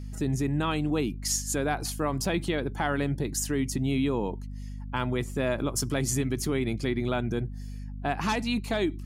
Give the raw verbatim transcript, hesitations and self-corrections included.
in nine weeks. So that's from Tokyo at the Paralympics through to New York, and with uh, lots of places in between, including London. Uh, how do you cope